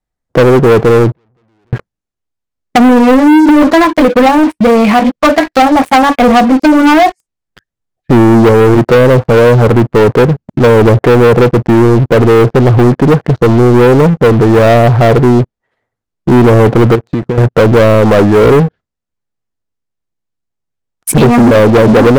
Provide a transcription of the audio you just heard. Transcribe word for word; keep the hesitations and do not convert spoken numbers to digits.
Tal vez, tal vez. También me gustan las películas de Harry Potter, toda la saga. ¿Te las has visto alguna vez? Sí, ya vi toda la saga de Harry Potter. La verdad es que me he repetido un par de veces las últimas, que son muy buenas, donde ya Harry y los otros dos chicos están ya mayores. Sí, pues, ya, ya, ya me